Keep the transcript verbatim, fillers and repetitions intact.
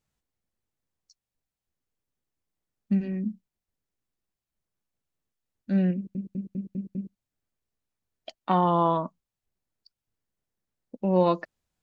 음, 음, 음, 음, 음, 음. 아, 우와.